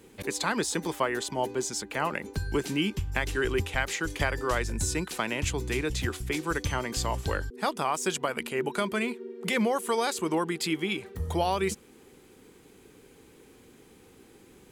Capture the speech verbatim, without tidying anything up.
It's time to simplify your small business accounting. With Neat, accurately capture, categorize, and sync financial data to your favorite accounting software. Held hostage by the cable company? Get more for less with Orbi T V. Quality...